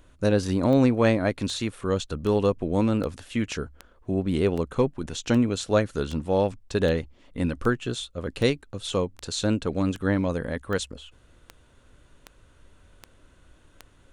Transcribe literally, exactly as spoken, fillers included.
That is the only way I can see for us to build up a woman of the future who will be able to cope with the strenuous life that is involved today in the purchase of a cake of soap to send to one's grandmother at Christmas.